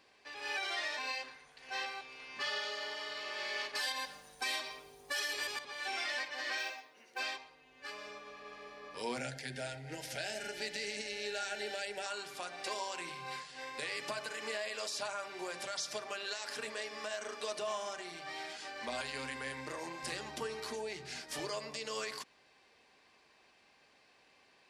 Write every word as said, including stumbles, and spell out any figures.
Ora che danno fervidi l'anima ai malfattori, dei padri miei lo sangue trasformo in lacrime e immergo odori, ma io rimembro un tempo in cui furon di noi